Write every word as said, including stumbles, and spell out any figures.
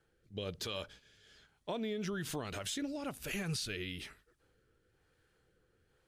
But uh, on the injury front, I've seen a lot of fans say